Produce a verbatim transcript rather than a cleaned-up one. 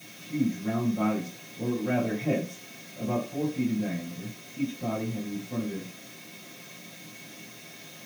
huge round bodies, or rather heads, about four feet in diameter, each body having in front of it